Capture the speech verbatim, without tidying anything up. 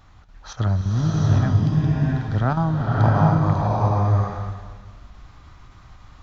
сравнение гран пауэр